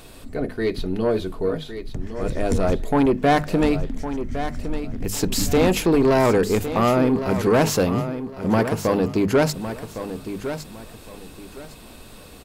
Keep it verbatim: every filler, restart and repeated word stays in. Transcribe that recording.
Going to create some noise, of course, but as I point it back to me, it's substantially louder if I'm addressing the microphone at the address.